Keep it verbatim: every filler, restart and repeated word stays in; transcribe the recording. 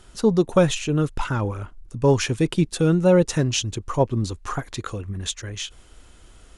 settled the question of power, the Bolsheviki turned their attention to problems of practical administration.